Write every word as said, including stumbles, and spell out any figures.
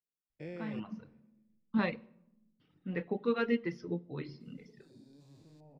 使います。はい。んで、コクが出てすごく美味しいんですよ。